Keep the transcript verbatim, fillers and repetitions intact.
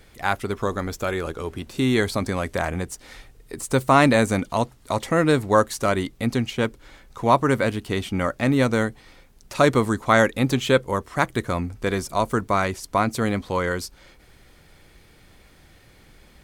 after the program of study like O P T or something like that. And it's it's defined as an al- alternative work-study internship, cooperative education, or any other type of required internship or practicum that is offered by sponsoring employers